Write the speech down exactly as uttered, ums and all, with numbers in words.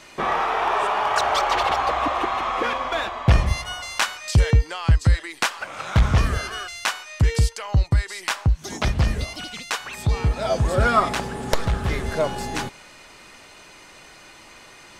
Keep coming, Steve.